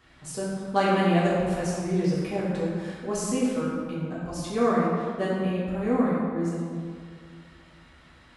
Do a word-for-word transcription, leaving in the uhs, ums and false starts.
Johnson, like many other professing readers of character, was safer in a posteriori than a priori reasoning.